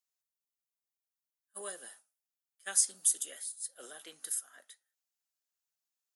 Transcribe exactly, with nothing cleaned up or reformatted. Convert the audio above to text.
However, Qasim suggests Aladdin to fight